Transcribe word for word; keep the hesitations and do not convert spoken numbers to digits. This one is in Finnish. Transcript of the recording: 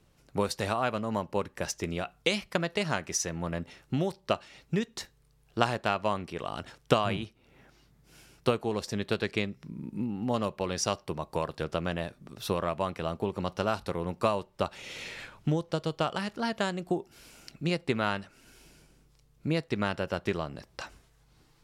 voisi tehdä aivan oman podcastin ja ehkä me tehdäänkin semmoinen, mutta nyt lähdetään vankilaan tai mm. toi kuulosti nyt jotenkin Monopolin sattumakortilta, mene suoraan vankilaan kulkematta lähtöruudun kautta, mutta tota, lähdetään niin kuin miettimään, miettimään tätä tilannetta.